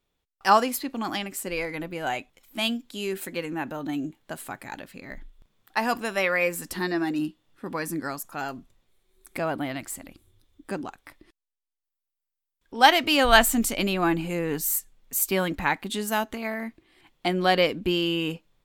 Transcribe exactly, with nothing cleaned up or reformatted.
All these people in Atlantic City are going to be like, thank you for getting that building the fuck out of here. I hope that they raise a ton of money for Boys and Girls Club. Go Atlantic City. Good luck. Let it be a lesson to anyone who's stealing packages out there, and let it be